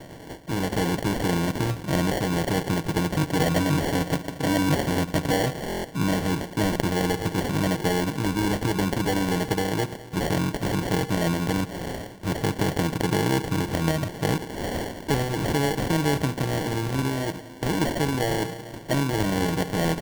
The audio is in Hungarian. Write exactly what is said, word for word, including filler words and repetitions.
illetve ez a túlfélműtő, ennek ennek eltűnik a kultúrában nem beszélhetnek vele, mert hogy nem tud eredeteket, hogy menetel még életében tud elüljenek a dolgot, hiszen nem szeretne elmondani, hogy hogy történik a dolgot, miután már megszeret. Szóval nem voltunk tőle, hogy minél, hogy minél ennél érdekel